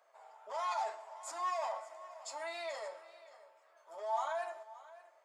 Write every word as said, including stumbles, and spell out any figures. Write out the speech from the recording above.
One, two, three. One.